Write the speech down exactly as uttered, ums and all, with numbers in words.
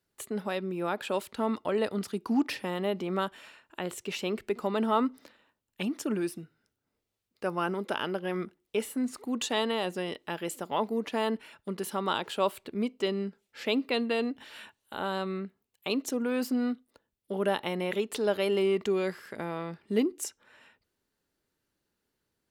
letzten halben Jahr geschafft haben, alle unsere Gutscheine, die wir als Geschenk bekommen haben, einzulösen. Da waren unter anderem Essensgutscheine, also ein Restaurantgutschein, und das haben wir auch geschafft, mit den Schenkenden ähm, einzulösen, oder eine Rätselrallye durch äh, Linz.